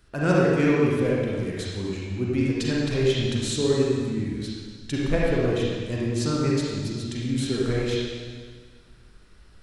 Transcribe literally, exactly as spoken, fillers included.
Another ill effect of the exclusion would be the temptation to sordid views, to peculation, and in some instances to usurpation.